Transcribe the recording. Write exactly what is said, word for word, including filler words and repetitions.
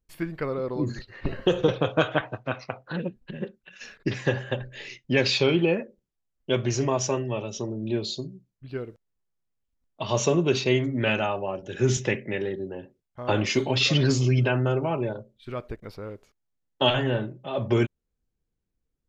İstediğin kadar ağır olabilir. Ya şöyle, ya bizim Hasan var, Hasan'ı biliyorsun. Biliyorum. Hasan'ı da şey merak vardı, hız teknelerine. Ha, Hani şu aşırı sürat, hızlı gidenler var ya. sürat teknesi evet. Aynen. Böyle